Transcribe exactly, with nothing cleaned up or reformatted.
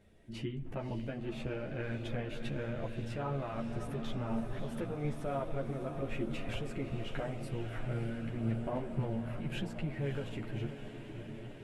Tam odbędzie się część oficjalna, artystyczna. Z tego miejsca pragnę zaprosić wszystkich mieszkańców gminy Pątnów i wszystkich gości, którzy